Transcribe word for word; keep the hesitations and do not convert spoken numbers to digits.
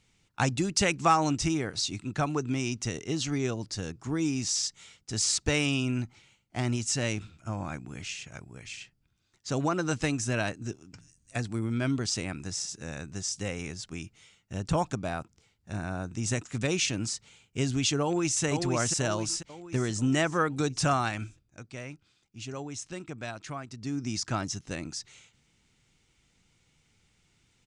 I do take volunteers. You can come with me to Israel, to Greece, to Spain. And he'd say, oh, I wish, I wish. So one of the things that I, the, as we remember, Sam, this uh, this day, as we uh, talk about uh, these excavations, is we should always say always, to ourselves, always, always, there is always, never a good time, okay? You should always think about trying to do these kinds of things.